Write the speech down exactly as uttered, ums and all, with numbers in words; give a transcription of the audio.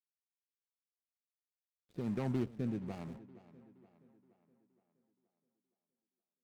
saying, don't be offended by me.